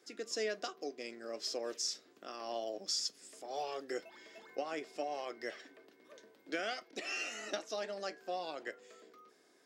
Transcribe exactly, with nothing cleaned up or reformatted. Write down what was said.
You could say a doppelganger of sorts. Oh, fog. Why fog? That's why I don't like fog.